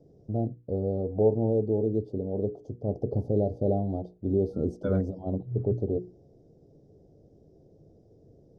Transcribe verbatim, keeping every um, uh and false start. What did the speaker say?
Ben e, Bornova'ya doğru geçelim. Orada küçük parkta kafeler falan var. Biliyorsun eskiden Evet. zamanında çok oturuyor.